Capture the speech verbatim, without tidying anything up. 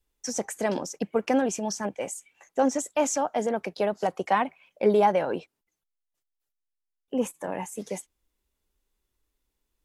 esos extremos y por qué no lo hicimos antes. Entonces, eso es de lo que quiero platicar el día de hoy. Listo, ahora sí ya está.